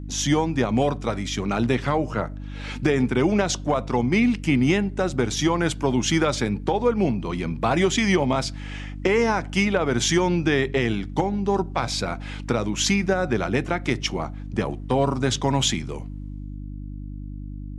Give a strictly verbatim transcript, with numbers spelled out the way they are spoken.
versión de amor tradicional de jauja. De entre unas cuatro mil quinientas versiones producidas en todo el mundo y en varios idiomas, he aquí la versión de El Cóndor Pasa, traducida de la letra quechua, de autor desconocido.